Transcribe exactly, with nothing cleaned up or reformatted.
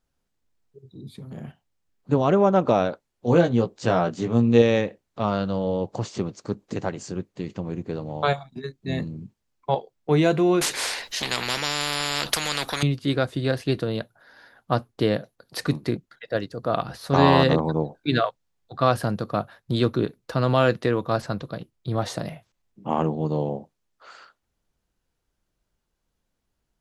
そうですよね。でもあれはなんか、親によっちゃ自分で、あの、コスチューム作ってたりするっていう人もいるけども、はい、全然。うん。お親同士のママ友のコミュニティがフィギュアスケートにあって作ってくれたりとか、そああ、なれ、るほど。好きなお母さんとかによく頼まれてるお母さんとかいましたね。なるほど。